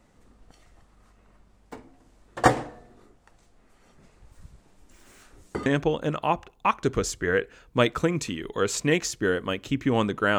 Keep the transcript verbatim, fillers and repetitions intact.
For example, an opt- octopus spirit might cling to you, or a snake spirit might keep you on the ground.